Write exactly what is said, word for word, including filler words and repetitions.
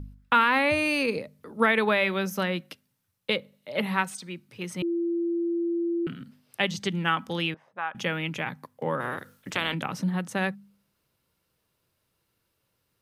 I right away was like, it it has to be Pacey. I just did not believe that Joey and Jack or Jenna and Dawson had sex.